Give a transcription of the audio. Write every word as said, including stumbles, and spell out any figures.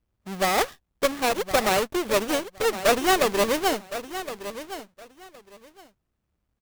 वाह, तुम्हारी कमाई के जरिए तो बढ़िया लग रहे हैं, बढ़िया लग रहे हैं, बढ़िया लग रहे हैं।